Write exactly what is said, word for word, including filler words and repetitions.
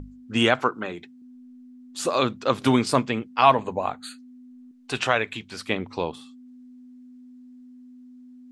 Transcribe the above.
the effort made so, of doing something out of the box to try to keep this game close.